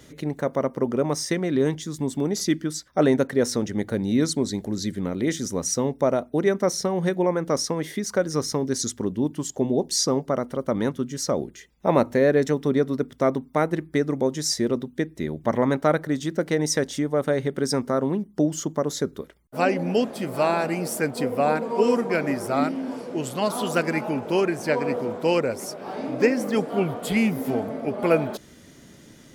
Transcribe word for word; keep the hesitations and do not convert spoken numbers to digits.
técnica para programas semelhantes nos municípios, além da criação de mecanismos, inclusive na legislação, para orientação, regulamentação e fiscalização desses produtos como opção para tratamento de saúde. A matéria é de autoria do deputado Padre Pedro Baldiceira, do P T. O parlamentar acredita que a iniciativa vai representar um impulso para o setor. Vai motivar, incentivar, organizar os nossos agricultores e agricultoras desde o cultivo, o plantio,